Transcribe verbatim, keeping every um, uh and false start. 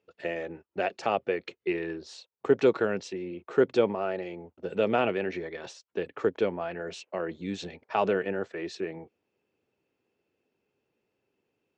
And that topic is cryptocurrency, crypto mining, the, the amount of energy, I guess, that crypto miners are using, how they're interfacing